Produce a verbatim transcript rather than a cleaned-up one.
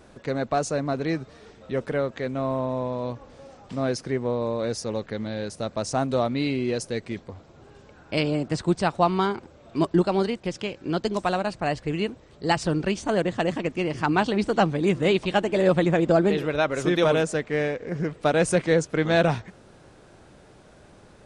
que me pasa en Madrid, yo creo que no, no escribo eso, lo que me está pasando a mí y a este equipo. Eh, te escucha Juanma. Luka Modric, que es que no tengo palabras para describir la sonrisa de oreja a oreja que tiene. Jamás le he visto tan feliz, ¿eh? Y fíjate que le veo feliz habitualmente. Es verdad, pero es sí, un tío... parece que, parece que es primera.